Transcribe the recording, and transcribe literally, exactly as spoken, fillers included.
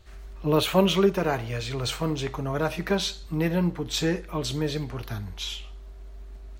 Les fonts literàries i les fonts iconogràfiques n'eren potser els més importants.